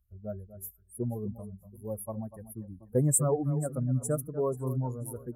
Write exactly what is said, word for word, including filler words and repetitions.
и так далее. Все можем там в формате обсудить. Конечно, у меня там не часто бывает возможность заходить.